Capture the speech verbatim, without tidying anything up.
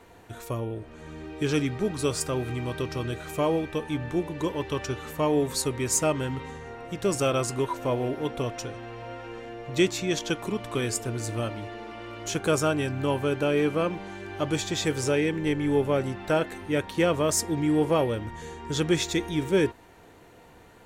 chwałą. Jeżeli Bóg został w nim otoczony chwałą, to i Bóg go otoczy chwałą w sobie samym i to zaraz go chwałą otoczy. Dzieci, jeszcze krótko jestem z wami. Przykazanie nowe daję wam, abyście się wzajemnie miłowali tak, jak ja was umiłowałem, żebyście i wy